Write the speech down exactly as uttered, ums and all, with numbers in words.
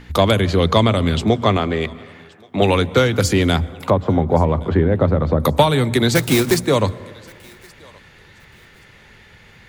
Kaverisi oli kameramies mukana, niin mulla oli töitä siinä katsomon kohdalla, kun siinä ekassa erässä aika paljonkin, niin se kiltisti odotti.